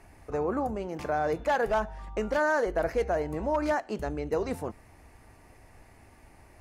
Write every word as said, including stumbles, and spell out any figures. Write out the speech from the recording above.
de volumen, entrada de carga, entrada de tarjeta de memoria y también de audífono.